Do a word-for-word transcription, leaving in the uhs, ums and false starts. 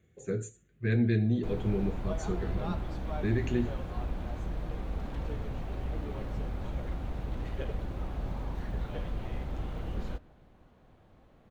setzt, werden wir nie autonome Fahrzeuge haben. Lediglich